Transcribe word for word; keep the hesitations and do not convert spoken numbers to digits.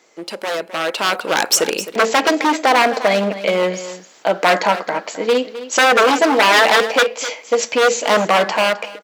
to play a Bartók Rhapsody. The second piece that I'm playing is a Bartók Rhapsody. So the reason why I picked this piece and Bartók